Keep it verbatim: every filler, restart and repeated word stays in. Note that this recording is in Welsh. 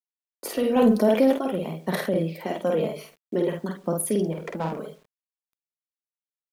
Trwy wrando ar gerddoriaeth a chreu cerddoriaeth, mae'n adnabod seiniau cyfarwydd.